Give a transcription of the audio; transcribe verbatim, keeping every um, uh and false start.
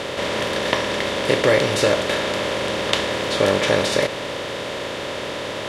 it brightens up. That's what I'm trying to say.